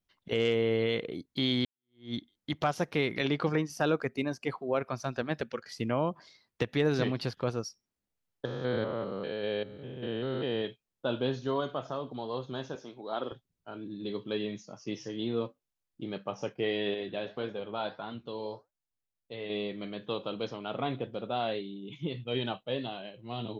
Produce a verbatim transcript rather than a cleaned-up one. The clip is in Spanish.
Eh, y, y- y pasa que el League of Legends es algo que tienes que jugar constantemente, porque si no, te pierdes de Sí. muchas cosas. Eh, eh, tal vez yo he pasado como dos meses sin jugar al League of Legends así seguido y me pasa que ya después de verdad de tanto eh, me meto tal vez a una ranked, ¿verdad? Y doy una pena, hermano,